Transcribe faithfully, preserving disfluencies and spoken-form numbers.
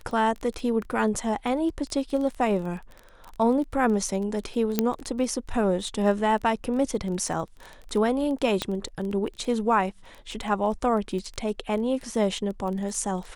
declared that he would grant her any particular favour, only premising that he was not to be supposed to have thereby committed himself to any engagement under which his wife should have authority to take any exertion upon herself.